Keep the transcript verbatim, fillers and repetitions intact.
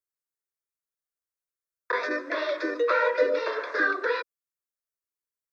Everything's a win.